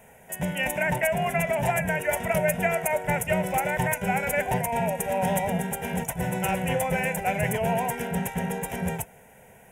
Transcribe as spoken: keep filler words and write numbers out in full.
Mientras que uno los baila, yo aproveché la ocasión para cantarle joropo, nativo de esta región.